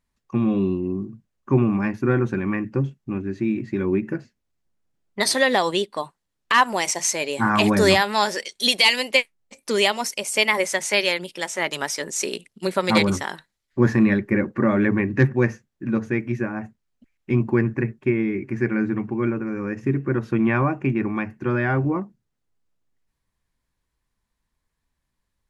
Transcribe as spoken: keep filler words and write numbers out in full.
como un, como un maestro de los elementos. No sé si, si lo ubicas. No solo la ubico, amo esa serie. Ah, bueno. Estudiamos, literalmente estudiamos escenas de esa serie en mis clases de animación, sí, muy Ah, bueno. familiarizada. Pues genial, creo. Probablemente, pues, lo sé, quizás encuentres que, que se relaciona un poco con lo que debo decir, pero soñaba que yo era un maestro de agua